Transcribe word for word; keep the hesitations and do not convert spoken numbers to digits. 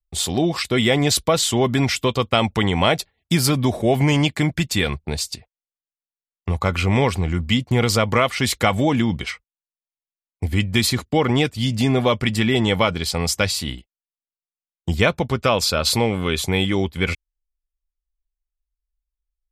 Слух, что я не способен что-то там понимать из-за духовной некомпетентности. Но как же можно любить, не разобравшись, кого любишь? Ведь до сих пор нет единого определения в адрес Анастасии. Я попытался, основываясь на ее утверждении,